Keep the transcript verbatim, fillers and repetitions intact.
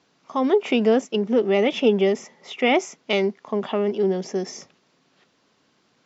Common triggers include weather changes stress and concurrent illnesses